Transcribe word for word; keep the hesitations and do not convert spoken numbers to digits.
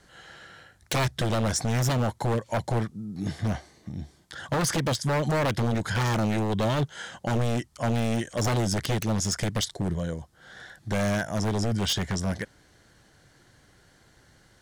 kettő lemezt nézem, akkor, akkor na, ahhoz képest van, van rajta mondjuk három jó dal, ami, ami az előző két lemezhez képest kurva jó. De azért az üdvösséghez